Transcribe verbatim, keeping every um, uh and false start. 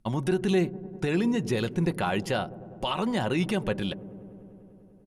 സമുദ്രത്തിലെ തെളിഞ്ഞ ജലത്തിന്റെ കാഴ്ച പറഞ്ഞറിയിക്കാൻ പറ്റില്ല.